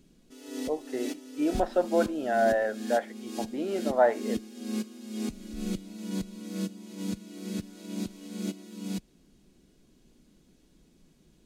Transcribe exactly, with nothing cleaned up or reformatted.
Ok. E uma cebolinha, é, você acha que combina? Vai...